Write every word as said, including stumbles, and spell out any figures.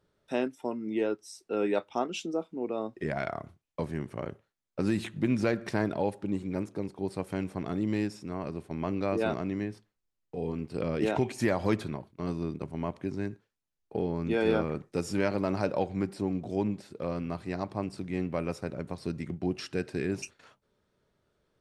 Fan von jetzt äh, japanischen Sachen oder? Ja, ja, auf jeden Fall. Also ich bin seit klein auf, bin ich ein ganz, ganz großer Fan von Animes, ne? Also von Mangas und Ja, Animes. Und äh, ich ja, gucke sie ja heute noch, ne? Also davon mal abgesehen. Und ja, ja, äh, das wäre dann halt auch mit so einem Grund, äh, nach Japan zu gehen, weil das halt einfach so die Geburtsstätte ist.